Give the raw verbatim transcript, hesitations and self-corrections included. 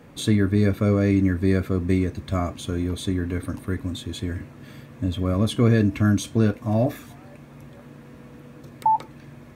See your V F O A and your V F O B at the top, so you'll see your different frequencies here as well. Let's go ahead and turn split off.